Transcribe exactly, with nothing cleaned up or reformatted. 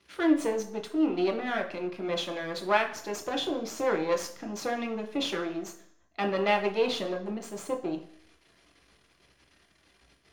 Differences between the American commissioners waxed especially serious concerning the fisheries and the navigation of the Mississippi.